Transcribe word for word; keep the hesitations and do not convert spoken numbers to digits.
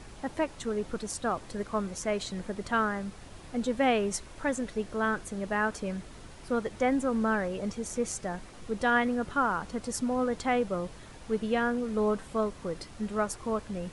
effectually put a stop to the conversation for the time, and Gervase, presently glancing about him, saw that Denzil Murray and his sister were dining apart at a smaller table with young Lord Fulkwood and Ross Courtenay,